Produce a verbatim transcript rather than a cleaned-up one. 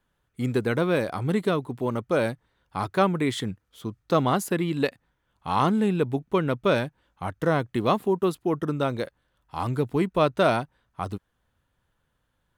இந்த தடவ அமெரிக்காவுக்கு போனப்ப அகாமடேஷன் சுத்தமா சரியில்ல. ஆன்லைன்ல புக் பண்ணப்ப அட்ராக்டிவா போட்டோஸ் போட்டிருந்தாங்க, அங்க போய் பாத்தா அது